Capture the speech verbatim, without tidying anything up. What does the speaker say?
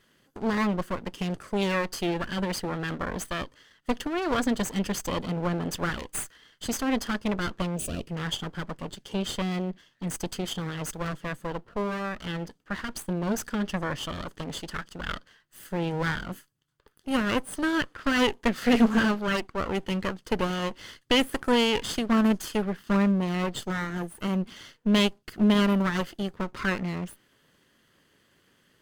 long before it became clear to the others who were members that Victoria wasn't just interested in women's rights. She started talking about things like national public education, institutionalized welfare for the poor, and perhaps the most controversial of things she talked about, free love. Yeah, it's not quite the free love like what we think of today. Basically, she wanted to reform marriage laws and make man and wife equal partners.